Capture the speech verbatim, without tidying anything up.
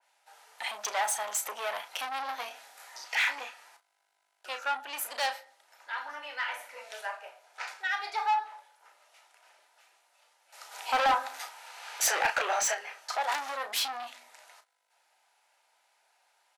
حجي لأسهل استجيرة كمان لغي تحلي كيفان بليز قدف نعم هني نا آيس كريم بزاكي نعم جهب هلا سمعك الله سلام قال عندي رب شني